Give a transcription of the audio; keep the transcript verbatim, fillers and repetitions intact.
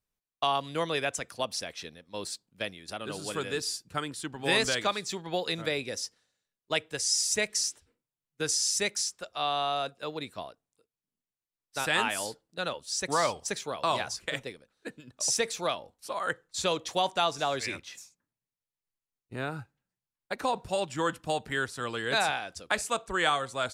Um, normally that's like club section at most venues. I don't this know what it is. This is for this coming Super Bowl this in Vegas. This coming Super Bowl in All Vegas. Right. Like the sixth, the sixth, uh, what do you call it? Not Sense? aisle. No, no, sixth row. Sixth row, oh, yes. Okay. Think of it. no. Sixth row. Sorry. So twelve thousand dollars each. Yeah. I called Paul George Paul Pierce earlier. It's, ah, it's okay. I slept three hours last